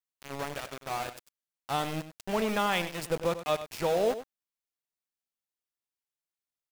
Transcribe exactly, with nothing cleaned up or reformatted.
We'll run to other gods. Um, twenty-nine is the book of Joel.